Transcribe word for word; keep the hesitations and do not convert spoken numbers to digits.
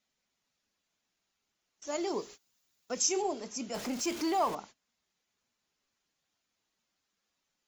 салют почему на тебя кричит лева